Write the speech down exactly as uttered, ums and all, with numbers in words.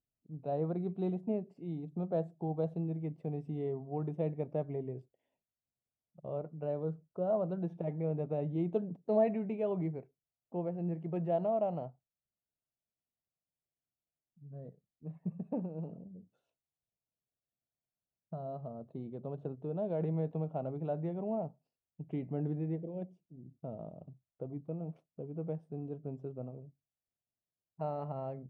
Driver की playlist नहीं अच्छी, इसमें पैस को पैसेंजर की अच्छी होनी चाहिए, वो डिसाइड करता है प्लेलिस्ट। और ड्राइवर का मतलब डिस्ट्रैक्ट नहीं हो जाता है, यही तो तुम्हारी ड्यूटी क्या होगी फिर, को पैसेंजर की बस जाना और आना। नहीं। हाँ हाँ ठीक है, तो मैं चलते हुए ना गाड़ी में तुम्हें खाना भी खिला दिया करूंगा, ट्रीटमेंट भी दे दिया करूंगा अच्छी। हाँ तभी तो ना, तभी तो पैसेंजर प्रिंसेस बनोगे। हाँ हाँ